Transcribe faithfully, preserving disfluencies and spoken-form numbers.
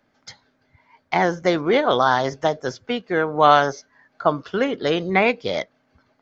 as they realized that the speaker was completely naked.